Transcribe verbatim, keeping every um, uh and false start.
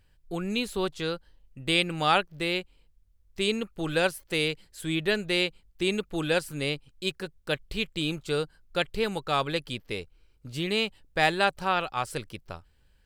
उन्नी सौ च डेनमार्क दे तिन पुलर्स ते स्वीडन दे तिन पुलर्स ने इक कट्ठी टीम च कट्ठे मकाबले कीते जि'नें पैह्‌ला थाह्‌र हासल कीता।